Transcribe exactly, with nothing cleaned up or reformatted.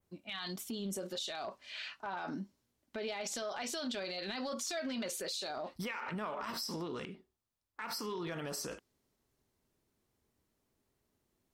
and themes of the show. Um, but yeah, I still I still enjoyed it, and I will certainly miss this show. Yeah, no, absolutely. Absolutely going to miss it.